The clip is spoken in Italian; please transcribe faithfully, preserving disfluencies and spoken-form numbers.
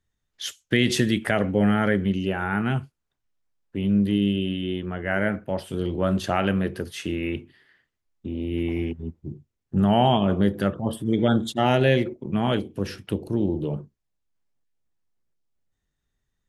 specie di carbonara emiliana, quindi magari al posto del guanciale metterci i... No, mettere al posto del guanciale il, no, il prosciutto crudo.